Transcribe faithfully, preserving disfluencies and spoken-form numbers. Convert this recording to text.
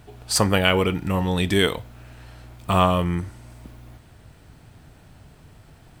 something I wouldn't normally do. Um,